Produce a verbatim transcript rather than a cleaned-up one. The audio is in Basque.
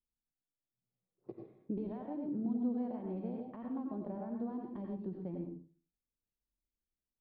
Bigarren Mundu Gerran ere arma kontrabandoan aritu zen.